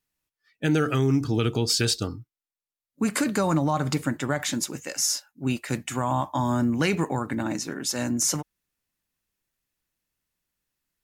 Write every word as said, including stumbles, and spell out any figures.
and their own political system. We could go in a lot of different directions with this. We could draw on labor organizers and civil